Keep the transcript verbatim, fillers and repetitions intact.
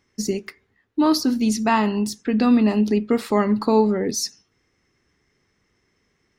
music, most of these bands predominantly perform covers.